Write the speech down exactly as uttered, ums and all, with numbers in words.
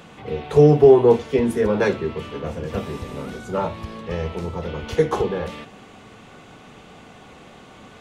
えー、逃亡の危険性はないということで出されたということなんですが、えー、この方が結構ね